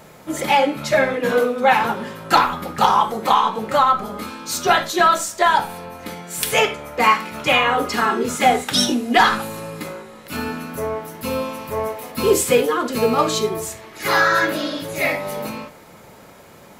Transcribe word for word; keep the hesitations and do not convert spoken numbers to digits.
And turn around, gobble, gobble, gobble, gobble, strut your stuff, sit back down, Tommy says enough. You sing, I'll do the motions. Tommy Turkey.